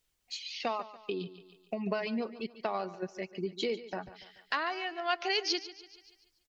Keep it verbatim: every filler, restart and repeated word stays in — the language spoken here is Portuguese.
Chope, um banho e tosa, você acredita? Ai, eu não acredito.